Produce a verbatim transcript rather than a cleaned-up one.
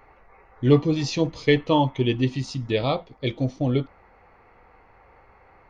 L'opposition prétend que les déficits dérapent, elle confond le